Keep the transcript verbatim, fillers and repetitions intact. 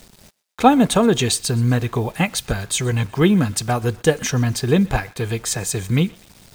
Climatologists and medical experts are in agreement about the detrimental impact of excessive meat.